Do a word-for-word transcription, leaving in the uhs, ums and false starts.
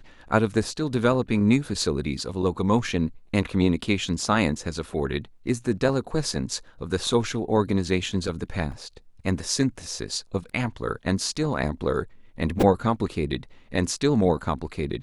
out of the still developing new facilities of locomotion and communication science has afforded, is the deliquescence of the social organizations of the past, and the synthesis of ampler and still ampler, and more complicated, and still more complicated,